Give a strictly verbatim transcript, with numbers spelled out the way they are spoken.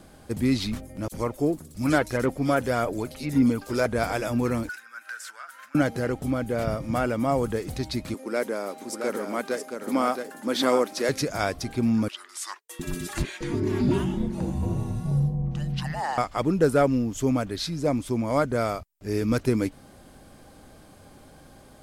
da beji na farko. Muna tare kuma da wakili mai kula da al'amuran ilmantarwa. Muna tare kuma da malama wadda ita ce ke kula da fuskar mata kuma mashawarci ce a cikin majalisar. Abin da za mu soma da shi za mu somawa da eh, mataimaki.